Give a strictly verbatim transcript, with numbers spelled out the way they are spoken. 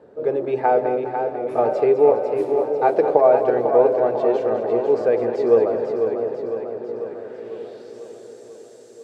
Going to be having a table at the quad during both lunches from April second to eleventh.